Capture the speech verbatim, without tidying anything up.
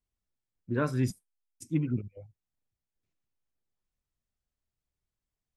Biraz riskli bir durum.